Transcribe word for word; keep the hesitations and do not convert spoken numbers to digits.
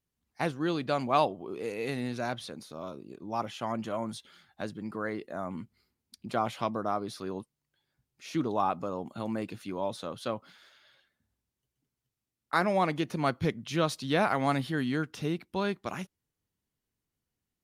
has really done well in his absence. Uh, a lot of Sean Jones has been great. Um, Josh Hubbard obviously will shoot a lot, but he'll, he'll make a few also. So I don't want to get to my pick just yet. I want to hear your take, Blake, but I